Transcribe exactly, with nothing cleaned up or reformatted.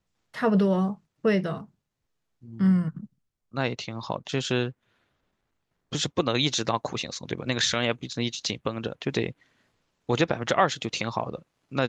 差不多会的。嗯，嗯，那也挺好，就是不是不能一直当苦行僧，对吧？那个绳儿也不能一直紧绷着，就得，我觉得百分之二十就挺好的。那